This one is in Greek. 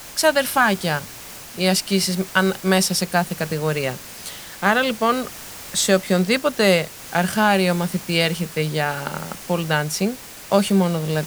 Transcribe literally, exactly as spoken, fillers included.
ξαδερφάκια οι ασκήσεις μέσα σε κάθε κατηγορία. Άρα λοιπόν σε οποιονδήποτε αρχάριο μαθητή έρχεται για pole dancing, όχι μόνο δηλαδή